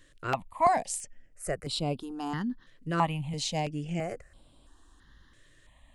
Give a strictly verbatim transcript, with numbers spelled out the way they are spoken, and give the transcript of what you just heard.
"Of course," said the Shaggy Man, nodding his shaggy head.